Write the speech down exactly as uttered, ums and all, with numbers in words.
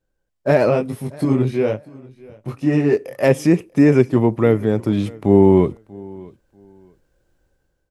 É, lá do futuro já. Porque é certeza que eu vou pra um evento de, tipo,